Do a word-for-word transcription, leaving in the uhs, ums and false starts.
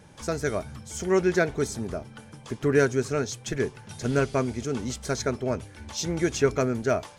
산세가 수그러들지 않고 있습니다. 빅토리아주에서는 십칠일 전날 밤 기준 이십사 시간 동안 신규 지역 감염자